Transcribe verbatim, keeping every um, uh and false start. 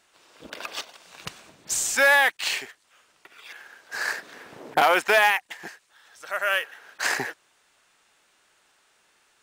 Sick! How was that? It's alright.